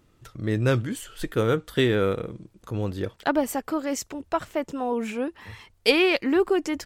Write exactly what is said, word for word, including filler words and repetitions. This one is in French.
Mais Nimbus, c'est quand même très... Euh, comment dire ? Ah bah ça correspond parfaitement au jeu. Et le côté